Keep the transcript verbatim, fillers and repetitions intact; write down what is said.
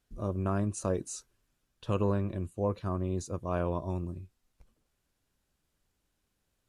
of nine sites totaling in four counties of Iowa only.